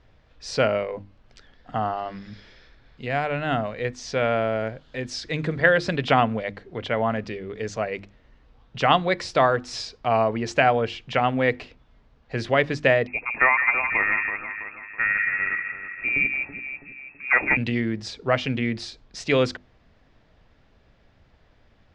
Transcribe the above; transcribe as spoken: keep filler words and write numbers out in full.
So, um, yeah, I don't know. It's uh, it's in comparison to John Wick, which I want to do, is like John Wick starts. Uh, we establish John Wick, his wife is dead. Dudes, Russian dudes steal his.